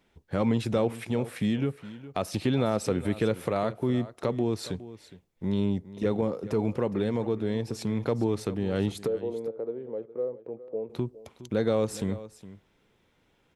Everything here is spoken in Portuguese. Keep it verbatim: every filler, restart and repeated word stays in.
realmente dar o fim ao filho assim que ele nasce, sabe? Ver que ele é fraco e acabou-se. E tem alguma, tem algum problema, alguma doença, assim, acabou, sabe? A gente tá evoluindo cada vez mais pra, pra um ponto legal, assim.